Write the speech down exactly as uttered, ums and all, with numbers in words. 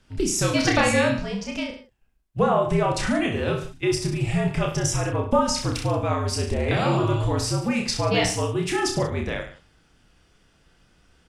It'd be so crazy. You have to buy your own plane ticket? Well, the alternative is to be handcuffed inside of a bus for twelve hours a day oh. over the course of weeks while yeah. they slowly transport me there.